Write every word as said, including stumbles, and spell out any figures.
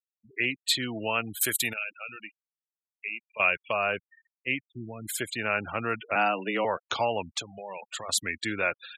eight two one, five nine zero zero, eight five five, eight two one, five nine zero zero. Uh, Lior, call him tomorrow. Trust me, do that.